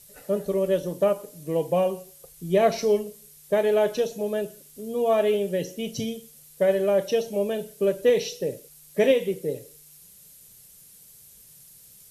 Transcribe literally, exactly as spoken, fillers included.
într-un rezultat global Iașiul, care la acest moment nu are investiții, care la acest moment plătește credite